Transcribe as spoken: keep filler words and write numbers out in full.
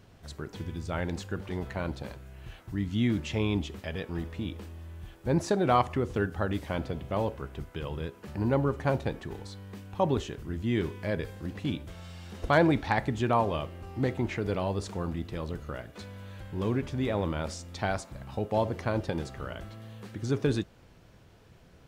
expert through the design and scripting of content. Review, change, edit, and repeat. Then send it off to a third-party content developer to build it in a number of content tools. Publish it, review, edit, repeat. Finally, package it all up, making sure that all the SCORM details are correct. Load it to the L M S, test, hope all the content is correct. Because if there's a